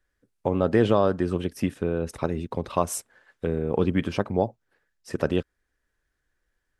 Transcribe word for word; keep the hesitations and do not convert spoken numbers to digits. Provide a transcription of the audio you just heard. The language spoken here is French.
On a déjà des objectifs euh, stratégiques qu'on trace euh, au début de chaque mois, c'est-à-dire